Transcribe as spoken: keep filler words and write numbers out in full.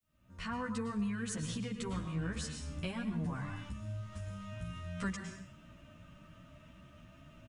power door mirrors and heated door mirrors, and more. For